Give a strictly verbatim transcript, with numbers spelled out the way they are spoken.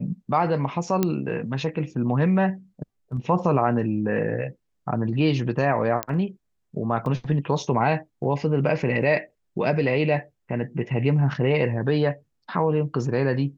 بعد ما حصل مشاكل في المهمة، انفصل عن ال عن الجيش بتاعه يعني، وما كانوش عارفين يتواصلوا معاه، وهو فضل بقى في العراق، وقابل عيلة كانت بتهاجمها خلايا إرهابية، حاول ينقذ العيلة دي